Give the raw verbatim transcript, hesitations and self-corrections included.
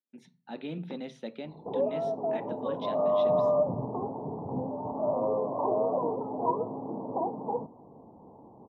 again finished second to Nice at the World Championships.